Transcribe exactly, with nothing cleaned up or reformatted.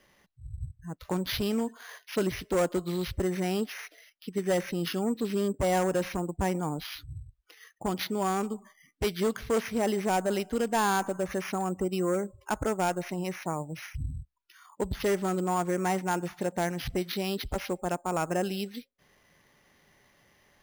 Ato contínuo, solicitou a todos os presentes que fizessem juntos e em pé a oração do Pai Nosso. Continuando, pediu que fosse realizada a leitura da ata da sessão anterior, aprovada sem ressalvas. Observando não haver mais nada a se tratar no expediente, passou para a palavra livre.